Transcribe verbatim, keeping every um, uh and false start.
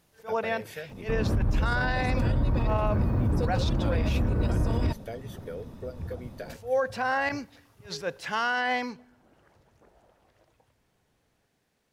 Fill it in. It is the time of restoration. For time is the time